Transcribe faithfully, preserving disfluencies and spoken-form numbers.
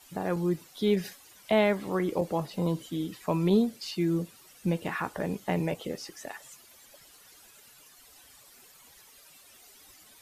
that I would give every opportunity for me to make it happen and make it a success.